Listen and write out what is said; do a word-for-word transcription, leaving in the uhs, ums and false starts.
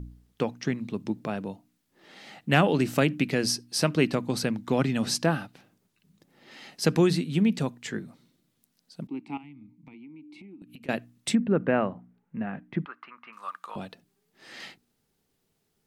Doctrine Blue Book Bible. Now uli fight because sample toko sem godino stap. Suppose you me talk true. Sample time by you me too. You got tupla bell, na tupla ting ting lon God.